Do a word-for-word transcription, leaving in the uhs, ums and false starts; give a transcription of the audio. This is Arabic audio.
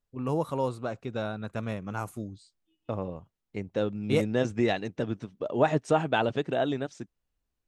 واللي هو خلاص بقى كده انا تمام، انا هفوز. اه، انت من هي الناس دي يعني؟ انت بتبقى واحد صاحبي على فكرة قال لي نفس